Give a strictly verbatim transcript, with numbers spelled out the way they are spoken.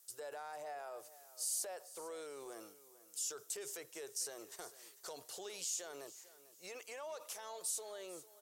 that I have sat through and certificates and completion. And you, you know what counseling